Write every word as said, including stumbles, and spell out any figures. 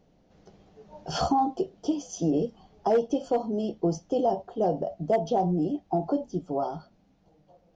Franck Tessier a été formé au Stella Club d'Adjamé en Côte d'Ivoire.